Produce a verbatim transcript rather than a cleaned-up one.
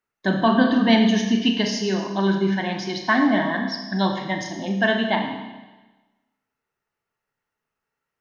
Tampoc no trobem justificació a les diferències tan grans en el finançament per habitant.